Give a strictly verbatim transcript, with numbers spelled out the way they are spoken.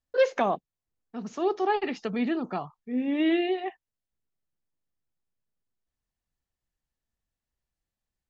ですか？なんかそう捉える人もいるのか。ええ